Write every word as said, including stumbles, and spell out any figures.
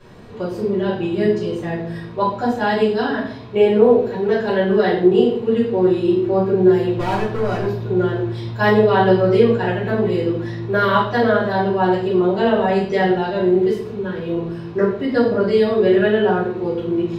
పశువులా behave చేశాడు. ఒక్కసారిగా నేను కన్న కలలు అన్నీ కూలిపోయి పోతున్నాయి. బాధతో అరుస్తున్నాను, కానీ వాళ్ళ హృదయం కరగటం లేదు. నా ఆప్తనాదాలు వాళ్ళకి మంగళ వాయిద్యాల్లాగా వినిపిస్తున్నాయేమో. నొప్పితో హృదయం వెలవెలలాడిపోతుంది.